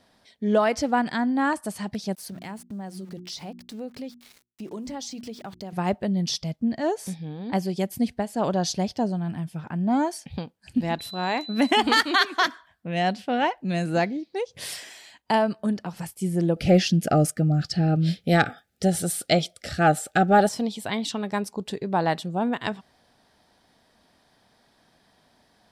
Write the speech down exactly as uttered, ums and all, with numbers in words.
Leute waren anders, das habe ich jetzt zum ersten Mal so gecheckt, wirklich, wie unterschiedlich auch der Vibe in den Städten ist. Mhm. Also jetzt nicht besser oder schlechter, sondern einfach anders. Wertfrei. Wertfrei, mehr sage ich nicht. Ähm, und auch was diese Locations ausgemacht haben. Ja, das ist echt krass. Aber das finde ich ist eigentlich schon eine ganz gute Überleitung. Wollen wir einfach